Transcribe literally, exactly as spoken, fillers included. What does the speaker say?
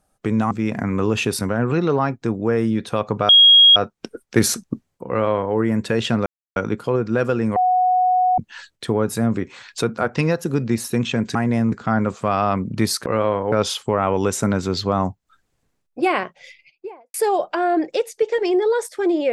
benign and malicious. And I really like the way you talk about this uh, orientation, like they call it leveling towards envy. So I think that's a good distinction to find in kind of um, discuss for our listeners as well. Yeah. Yeah. So um, it's becoming, in the last twenty years,